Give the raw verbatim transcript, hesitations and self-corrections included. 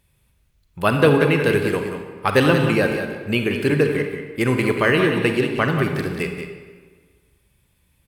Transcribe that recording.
வந்தவுடனே தருகிறோம். அதெல்லாம் முடியாது, நீங்கள் திருடர்கள். என்னுடைய பழைய உடையில் பணம் வைத்திருந்தேன்.